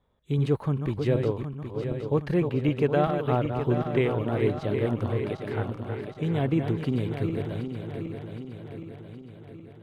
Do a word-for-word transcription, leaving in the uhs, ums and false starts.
ᱤᱧ ᱡᱚᱠᱷᱚᱱ ᱯᱤᱡᱡᱟ ᱫᱚ ᱚᱛᱨᱮ ᱜᱤᱰᱤ ᱠᱮᱫᱟ ᱟᱨ ᱵᱷᱩᱞᱛᱮ ᱚᱱᱟᱨᱮ ᱡᱟᱸᱜᱟᱧ ᱫᱚᱦᱚ ᱠᱮᱫ ᱠᱷᱟᱱ ᱤᱧ ᱟᱹᱰᱤ ᱫᱩᱠᱤᱧ ᱟᱹᱭᱠᱟᱹᱣ ᱠᱮᱫᱟ ᱾